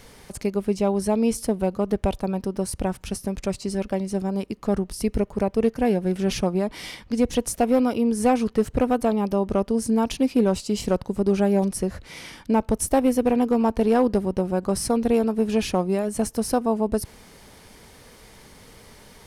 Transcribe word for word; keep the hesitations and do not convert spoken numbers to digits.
Wydziału Zamiejscowego Departamentu do Spraw Przestępczości Zorganizowanej i Korupcji Prokuratury Krajowej w Rzeszowie, gdzie przedstawiono im zarzuty wprowadzania do obrotu znacznych ilości środków odurzających. Na podstawie zebranego materiału dowodowego Sąd Rejonowy w Rzeszowie zastosował wobec